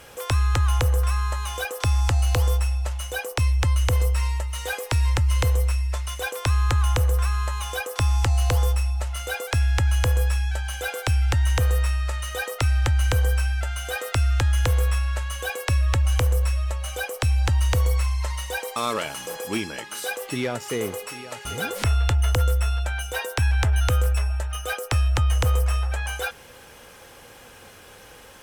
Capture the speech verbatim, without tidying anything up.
R M Remix Tiase